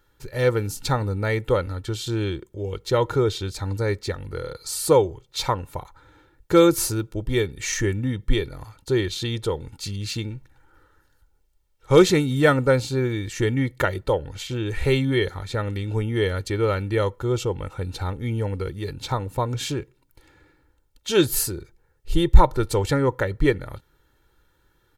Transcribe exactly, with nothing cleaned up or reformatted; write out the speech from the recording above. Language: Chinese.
Evans 唱的那一段啊，就是我教课时常在讲的 soul 唱法，歌词不变，旋律变啊，这也是一种即兴。和弦一样，但是旋律改动，是黑乐啊，像灵魂乐啊、节奏蓝调歌手们很常运用的演唱方式。至此 Hip Hop 的走向又改变了。